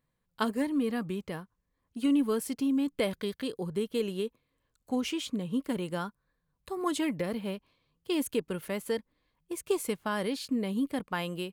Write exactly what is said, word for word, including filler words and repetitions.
اگر میرا بیٹا یونیورسٹی میں تحقیقی عہدے کے لیے کوشش نہیں کرے گا تو مجھے ڈر ہے کہ اس کے پروفیسر اس کی سفارش نہیں کر پائیں گے۔